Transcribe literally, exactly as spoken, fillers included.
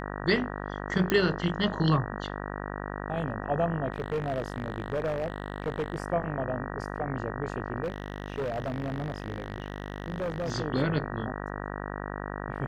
Ve köprü ya da tekne kullanmayacağım. Aynen. Adamla köpeğin arasında bir dere var. Köpek ıslanmadan, ıslanmayacak bir şekilde şey adamın yanına nasıl gelebilir? Biraz daha zıplayarak mı?